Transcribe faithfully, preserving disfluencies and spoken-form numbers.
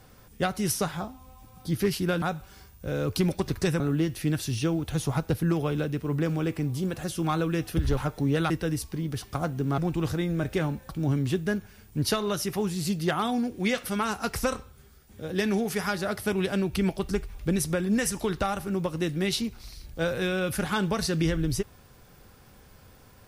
يعطيه الصحه كيفاش يلعب. آه كيما قلت لك ثلاثه الاولاد في نفس الجو، تحسوا حتى في اللغه الى دي بروبليم، ولكن ديما تحسوا مع الاولاد في الجو حكوا يلعب ايتا ديسبري باش قعد مع بونتو الاخرين ماركاهم وقت مهم جدا. ان شاء الله سي فوزي يزيد يعاونوا ويقف معاه اكثر، آه لانه هو في حاجه اكثر، ولانه كيما قلت لك بالنسبه للناس الكل تعرف انه بغداد ماشي. آه آه فرحان برشا بهذا المساء.